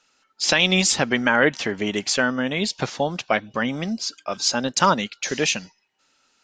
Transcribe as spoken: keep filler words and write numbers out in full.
Sainis have been married through Vedic ceremonies performed by Brahmins of Sanatani tradition.